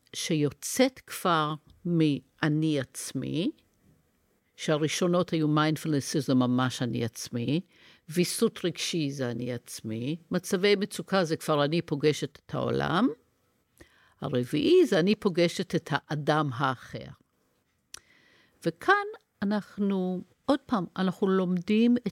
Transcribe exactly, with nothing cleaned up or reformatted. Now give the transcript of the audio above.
שיוצאת כבר מאני עצמי, שהראשונות היו מיינדפולנס, זה ממש אני עצמי, ויסות רגשי זה אני עצמי, מצבי מצוקה זה כבר אני פוגשת את העולם, הרביעי זה אני פוגשת את האדם האחר. וכאן אנחנו, עוד פעם, אנחנו לומדים את